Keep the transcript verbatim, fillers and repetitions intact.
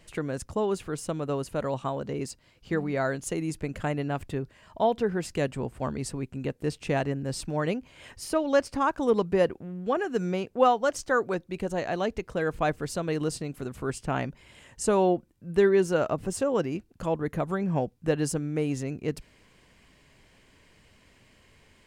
is closed for some of those federal holidays. Here we are, and Sadie's been kind enough to alter her schedule for me so we can get this chat in this morning. So let's talk a little bit. One of the main, well, let's start with, because I, I like to clarify for somebody listening for the first time. So there is a, a facility called Recovering Hope that is amazing. It's